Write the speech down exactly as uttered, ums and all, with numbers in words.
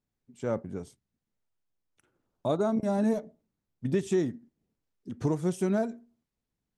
şey yapacağız. Adam yani bir de şey profesyonel